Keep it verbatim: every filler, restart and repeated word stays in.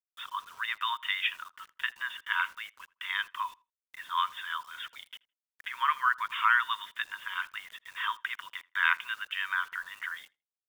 on the rehabilitation of the fitness athlete with Dan Pope is on sale this week. If you want to work with higher level fitness athletes and help people get back into the gym after an injury,